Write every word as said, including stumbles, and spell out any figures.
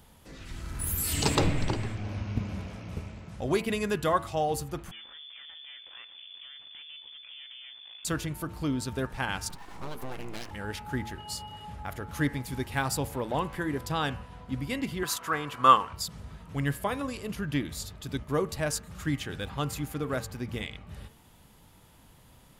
Awakening in the dark halls of the pr- searching for clues of their past while avoiding nightmarish creatures. After creeping through the castle for a long period of time, you begin to hear strange moans. When you're finally introduced to the grotesque creature that hunts you for the rest of the game,